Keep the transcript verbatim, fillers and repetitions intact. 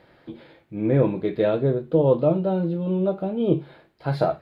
目を向けてあげると、だんだん自分の中に他者